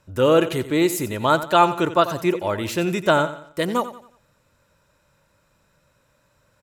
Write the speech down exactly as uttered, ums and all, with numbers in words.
दर खेपे सिनेमांत काम करपाखातीर ऑडिशन दितां तेन्ना